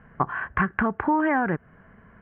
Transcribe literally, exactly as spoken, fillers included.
닥터 포 헤어랩